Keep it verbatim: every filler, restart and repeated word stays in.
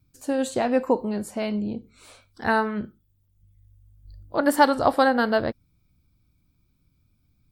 Tisch, ja, wir gucken ins Handy. Ähm, und es hat uns auch voneinander weg.